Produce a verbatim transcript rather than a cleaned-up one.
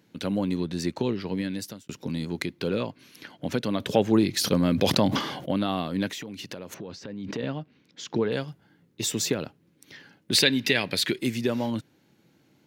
notamment au niveau des écoles. Je reviens un instant sur ce qu'on a évoqué tout à l'heure. En fait, on a trois volets extrêmement importants. On a une action qui est à la fois sanitaire, scolaire et sociale. Le sanitaire, parce que évidemment,